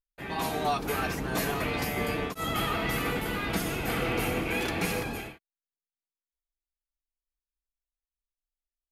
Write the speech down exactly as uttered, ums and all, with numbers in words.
Ball off last night. That was good.